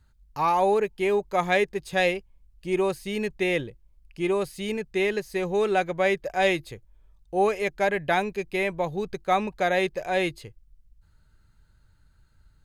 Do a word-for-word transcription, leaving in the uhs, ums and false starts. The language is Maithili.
आओर केओ कहैत छै किरोसिन तेल, किरोसिन तेल सेहो लगबैत अछि, ओ एकर डङ्ककेँ बहुत कम करैत अछि।